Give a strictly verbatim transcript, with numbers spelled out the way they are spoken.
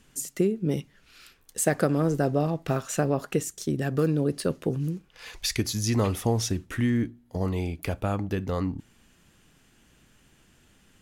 mais ça commence d'abord par savoir qu'est-ce qui est la bonne nourriture pour nous. Puis ce que tu dis, dans le fond, c'est plus on est capable d'être dans